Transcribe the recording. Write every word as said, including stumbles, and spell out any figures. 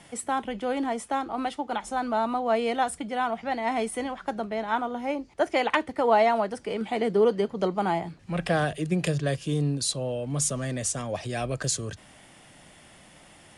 istaan rajooyin haystaan oo meesha ku ganacsadaan maama waayeela iska jiraan waxban ay haysanin wax ka dambeeyna aan lahayn dadka ay lacagta ka waayaan waa dadka maxay leeyahay dawladda ay ku dalbanayaan marka idinkaas laakiin soo ma sameeynaysan waxyaabo ka soo